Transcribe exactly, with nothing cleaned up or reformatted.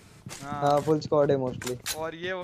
हाँ full squad है mostly. और ये